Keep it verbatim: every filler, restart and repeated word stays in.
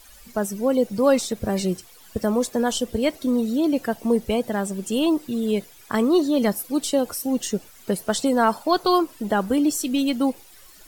позволит дольше прожить, потому что наши предки не ели, как мы, пять раз в день, и они ели от случая к случаю. То есть пошли на охоту, добыли себе еду,